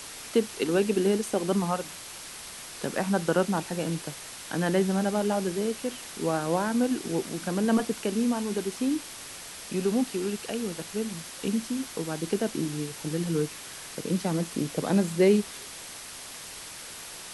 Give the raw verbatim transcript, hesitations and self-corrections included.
تكتب الواجب اللي هي لسه واخداه النهارده. طب احنا اتدربنا على الحاجه امتى؟ انا لازم انا بقى اللي اقعد اذاكر و- واعمل و- وكمان لما تتكلمي مع المدرسين يلوموكي يقولوا لك ايوه ذاكري لهم انتي، وبعد كده ابقي حللها الواجب. طب انتي عملتي ايه؟ طب انا ازاي